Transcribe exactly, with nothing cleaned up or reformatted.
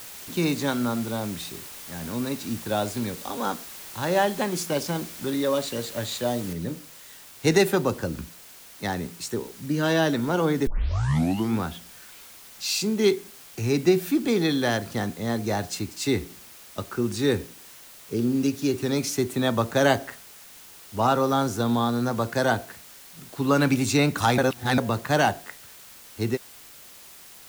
Ki heyecanlandıran bir şey. Yani ona hiç itirazım yok. Ama hayalden istersen böyle yavaş yavaş aşağı inelim. Hedefe bakalım. Yani işte bir hayalim var, o hedef yolum var. Şimdi hedefi belirlerken eğer gerçekçi, akılcı, elindeki yetenek setine bakarak, var olan zamanına bakarak, kullanabileceğin kaynaklara bakarak hedef